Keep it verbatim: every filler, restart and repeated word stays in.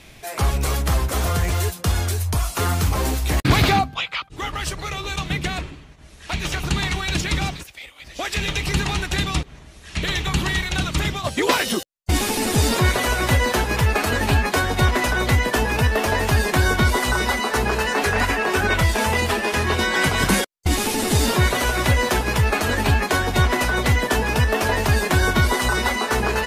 Wake up! Wake up! Grab brush and put a little makeup. I just have to fade away the shake up. Why'd you leave the keys up on the table? Here you go, create another fable. You wanted to.